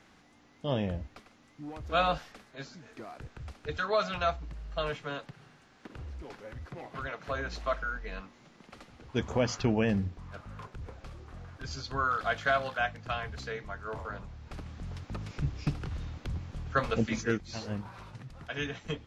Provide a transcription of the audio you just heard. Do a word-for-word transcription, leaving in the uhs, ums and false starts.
Oh yeah. You want well, if, got it. If there wasn't enough punishment, let's go, baby. Come on. We're gonna play this fucker again. The quest to win. Yep. This is where I traveled back in time to save my girlfriend from the fingers. I did.